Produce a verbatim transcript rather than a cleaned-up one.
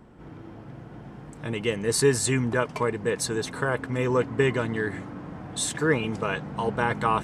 And again, this is zoomed up quite a bit, so this crack may look big on your screen, but I'll back off